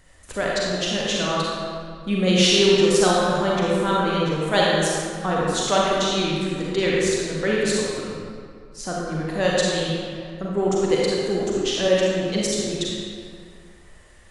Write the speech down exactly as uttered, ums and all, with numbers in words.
Threat to the churchyard. You may shield yourself behind your family and your friends. I will strike at you through the dearest and the bravest of them. Suddenly recurred to me, and brought with it a thought which urged me instantly to